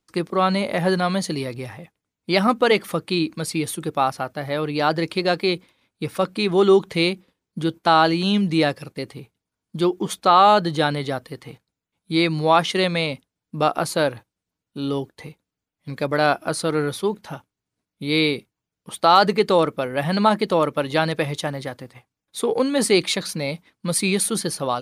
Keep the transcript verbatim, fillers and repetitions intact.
کہ پرانے عہد نامے سے لیا گیا ہے۔ یہاں پر ایک فقی مسیح یسوع کے پاس آتا ہے، اور یاد رکھیے گا کہ یہ فقی وہ لوگ تھے جو تعلیم دیا کرتے تھے، جو استاد جانے جاتے تھے۔ یہ معاشرے میں با اثر لوگ تھے، ان کا بڑا اثر و رسوخ تھا، یہ استاد کے طور پر، رہنما کے طور پر جانے پہچانے جاتے تھے۔ سو ان میں سے ایک شخص نے مسیح یسوع سے سوال